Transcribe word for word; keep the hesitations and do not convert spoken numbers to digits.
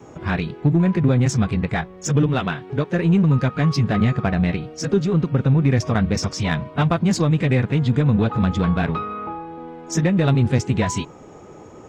hari, hubungan keduanya semakin dekat. Sebelum lama, dokter ingin mengungkapkan cintanya kepada Mary. Setuju untuk bertemu di restoran besok siang. Tampaknya suami K D R T juga membuat kemajuan baru. Sedang dalam investigasi.